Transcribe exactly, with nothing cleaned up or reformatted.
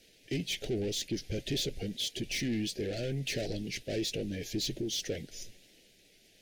Each course gives participants to choose their own challenge based on their physical strength.